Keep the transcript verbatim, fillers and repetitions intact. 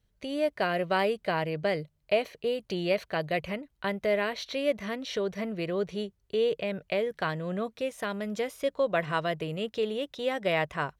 तीय कार्रवाई कार्यबल एफ़ ए टी एफ़ का गठन अंतर्राष्ट्रीय धन शोधन विरोधी ए एम एल कानूनों के सामंजस्य को बढ़ावा देने के लिए किया गया था।